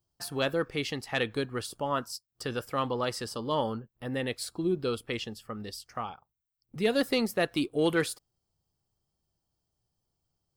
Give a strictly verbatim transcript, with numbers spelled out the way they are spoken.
whether patients had a good response to the thrombolysis alone and then exclude those patients from this trial. The other things that the older